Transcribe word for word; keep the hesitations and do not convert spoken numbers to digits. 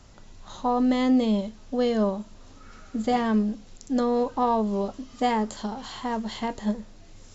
How many will them know of that have happened?